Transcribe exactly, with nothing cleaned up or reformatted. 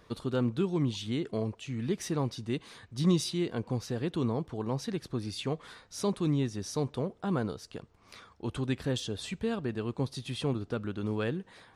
Notre-Dame de Romigier ont eu l'excellente idée d'initier un concert étonnant pour lancer l'exposition Centoniers et Centons à Manosque. Autour des crèches superbes et des reconstitutions de tables de Noël,